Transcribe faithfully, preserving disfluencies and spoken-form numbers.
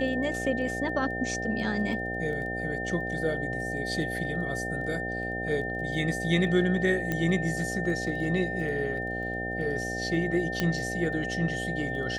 yine serisine bakmıştım yani. Evet, evet çok güzel bir dizi, şey film aslında. Ee, yenisi yeni bölümü de yeni dizisi de şey yeni e, e, şeyi de ikincisi ya da üçüncüsü geliyor